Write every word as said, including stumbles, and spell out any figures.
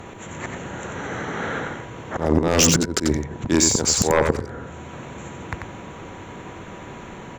Однажды ты, песня Славы.